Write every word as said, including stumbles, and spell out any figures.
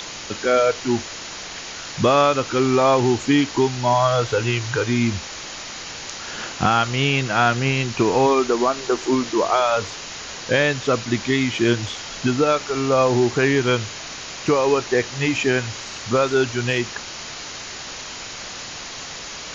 wabarakatuh. Barakallahu fikum ma salim kareem. Ameen, Ameen to all the wonderful du'as and supplications. Jazakallahu khairan to our technician, Brother Junaid.